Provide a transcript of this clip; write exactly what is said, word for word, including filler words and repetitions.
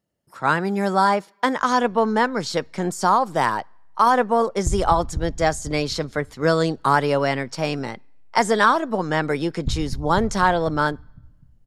Crime in your life? An Audible membership can solve that. Audible is the ultimate destination for thrilling audio entertainment. As an Audible member, you could choose one title a month